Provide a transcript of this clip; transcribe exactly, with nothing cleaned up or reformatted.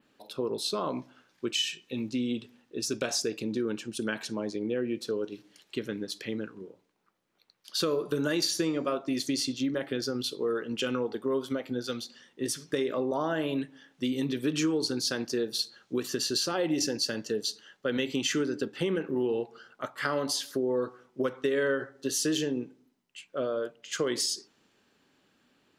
total sum, which indeed is the best they can do in terms of maximizing their utility given this payment rule. So the nice thing about these V C G mechanisms, or in general the Groves mechanisms, is they align the individual's incentives with the society's incentives by making sure that the payment rule accounts for what their decision uh, choice